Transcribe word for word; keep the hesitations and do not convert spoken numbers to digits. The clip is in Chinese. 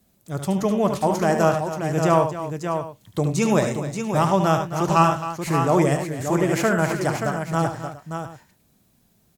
呃，从中共逃出来的那个叫那个叫董经纬，然后呢说他是谣言，说这个事儿呢是假的，那那。